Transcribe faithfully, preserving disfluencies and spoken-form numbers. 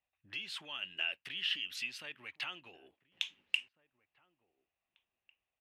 This one na three shapes inside rectangle.